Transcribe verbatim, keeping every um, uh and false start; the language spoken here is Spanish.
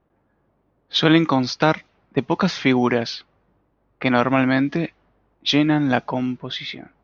Suelen constar de pocas figuras, que normalmente llenan la composición.